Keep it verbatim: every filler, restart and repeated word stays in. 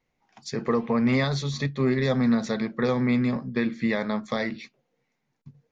Se proponía sustituir y amenazar el predominio del Fianna Fáil.